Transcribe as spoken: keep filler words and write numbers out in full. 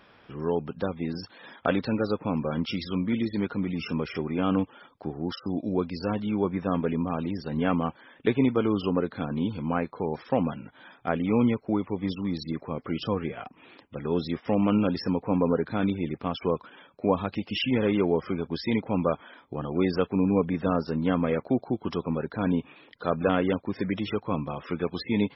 Rob Davis alitangaza kwamba nchi hizo mbili zimekamilisha mashauriano kuhusu uagizaji wa bidhaa mbalimbali za nyama, lakini balozi wa Marekani Michael Froman alionya kuwepo vizuizi kwa Pretoria. Balozi Froman alisema kwamba Marekani ilipaswa kuwahakikishia raia wa Afrika Kusini kwamba wanaweza kununua bidhaa za nyama ya kuku kutoka Marekani kabla ya kuthibitisha kwamba Afrika Kusini